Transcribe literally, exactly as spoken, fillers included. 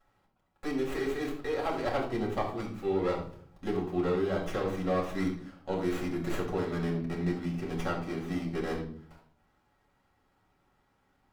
I mean, it's, it's, it's, it, has, it has been a tough week for uh, Liverpool, though. We had Chelsea last week, obviously the disappointment in, in midweek in the Champions League, and then